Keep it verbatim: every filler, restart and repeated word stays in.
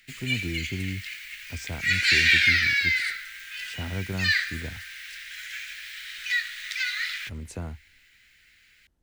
ukene lykkelige, og sammen tjente de husets Shalagram Shila. Kommentar.